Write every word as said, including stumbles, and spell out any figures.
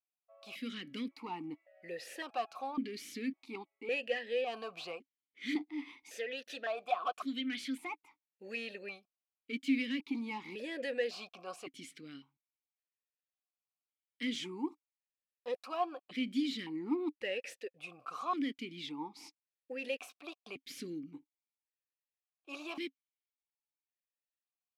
qui fera d'Antoine le saint patron de ceux qui ont égaré un objet. Celui qui m'a aidé à retrouver ma chaussette? Oui, Louis. Et tu verras qu'il n'y a rien de magique dans cette histoire. Un jour, Antoine rédige un long texte d'une grande intelligence où il explique les psaumes. Il y avait